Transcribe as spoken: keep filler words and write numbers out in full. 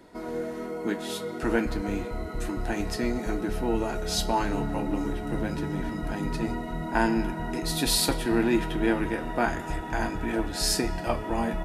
which prevented me from painting, and before that a spinal problem which prevented me from painting. And it's just such a relief to be able to get back and be able to sit upright